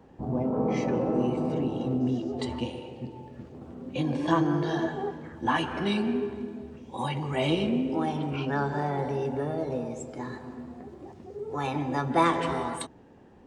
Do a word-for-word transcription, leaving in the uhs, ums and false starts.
When shall we three meet again? In thunder, lightning, or in rain? When the hurly-burly's done. When the battle's